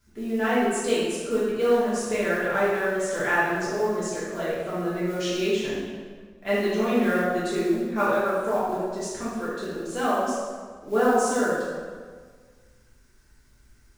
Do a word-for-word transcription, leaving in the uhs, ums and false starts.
The United States could ill have spared either Mister Adams or Mister Clay from the negotiation, and the joinder of the two, however fraught with discomfort to themselves, well served